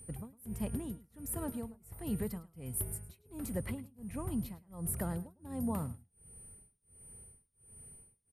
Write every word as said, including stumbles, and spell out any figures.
advice and techniques from some of your most favourite artists. Tune into the Painting and Drawing channel on Sky one ninety-one.